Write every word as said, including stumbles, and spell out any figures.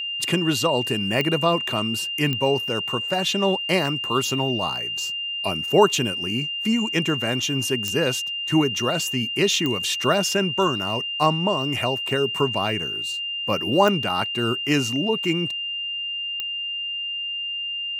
can result in negative outcomes in both their professional and personal lives. Unfortunately, few interventions exist to address the issue of stress and burnout among healthcare providers. But one doctor is looking